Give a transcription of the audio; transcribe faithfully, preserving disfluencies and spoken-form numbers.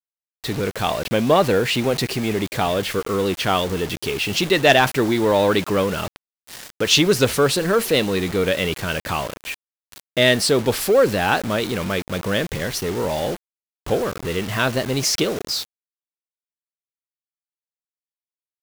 to go to college. My mother, she went to community college for early childhood education. She did that after we were already grown up, but she was the first in her family to go to any kind of college. And so before that, my, you know, my, my grandparents, they were all poor. They didn't have that many skills.